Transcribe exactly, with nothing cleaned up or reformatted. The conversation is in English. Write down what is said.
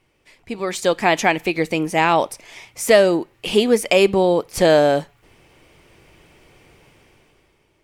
people were still kind of trying to figure things out. So he was able to